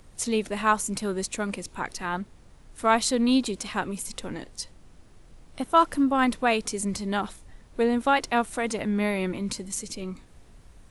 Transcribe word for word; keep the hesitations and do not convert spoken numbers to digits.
to leave the house until this trunk is packed, Anne, for I shall need you to help me sit on it. If our combined weight isn't enough, we'll invite Elfreda and Miriam into the sitting.